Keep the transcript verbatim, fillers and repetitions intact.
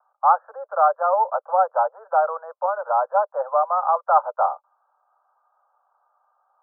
આશ્રિત રાજાઓ અથવા જાગીરદારોને પણ રાજા કહેવામાં આવતા હતા.